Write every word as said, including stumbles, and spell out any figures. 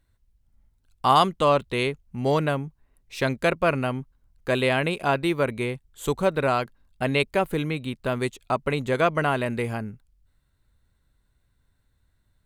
ਆਮ ਤੌਰ ਤੇ ਮੋਹਨਮ, ਸ਼ੰਕਰਭਰਨਮ, ਕਲਿਆਣੀ ਆਦਿ ਵਰਗੇ ਸੁਖਦ ਰਾਗ ਅਨੇਕਾਂ ਫਿਲਮੀ ਗੀਤਾਂ ਵਿੱਚ ਆਪਣੀ ਜਗ੍ਹਾ ਬਣਾ ਲੈਂਦੇ ਹਨ।